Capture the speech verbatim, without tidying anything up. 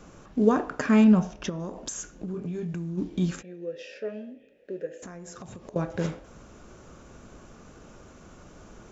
What kind of jobs would you do if you were shrunk to the size of a quarter?